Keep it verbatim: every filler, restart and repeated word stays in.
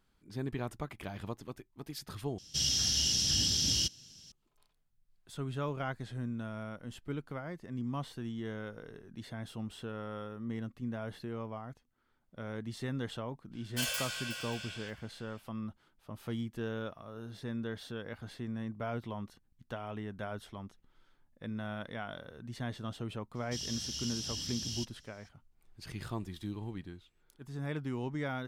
Zenderpiraten pakken krijgen. Wat, wat, wat is het gevolg? Sowieso raken ze hun, uh, hun spullen kwijt. En die masten die, uh, die zijn soms uh, meer dan tienduizend euro waard. Uh, die zenders ook. Die zendkasten die kopen ze ergens uh, van, van failliete uh, zenders uh, ergens in, in het buitenland. Italië, Duitsland. En uh, ja, die zijn ze dan sowieso kwijt. En ze kunnen dus ook flinke boetes krijgen. Het is een gigantisch dure hobby dus. Het is een hele dure hobby, ja.